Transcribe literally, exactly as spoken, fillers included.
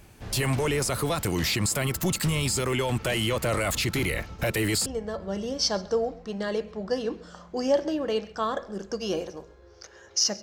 Тем более захватывающим станет путь к ней за рулем Toyota റാв четыре. Этой весной വലിയ ശബ്ദവും പിന്നാലെ പുകയും ഉയർന്നയുടൻ കാർ നിർത്തുകയായിരുന്നു.